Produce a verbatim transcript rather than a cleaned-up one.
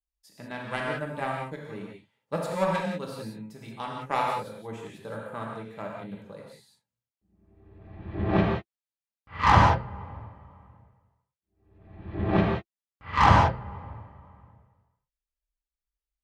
and then render them down quickly, let's go ahead and listen to the unprocessed wishes that are currently cut into place.